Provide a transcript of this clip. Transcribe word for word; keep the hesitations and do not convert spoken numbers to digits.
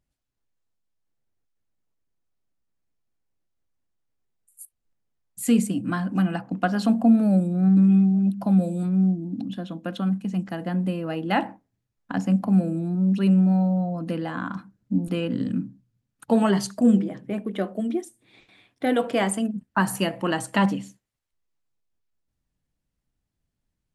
Sí, sí, más, bueno, las comparsas son como un, como un, o sea, son personas que se encargan de bailar, hacen como un ritmo de la, del, como las cumbias, ¿has escuchado cumbias? Entonces lo que hacen es pasear por las calles.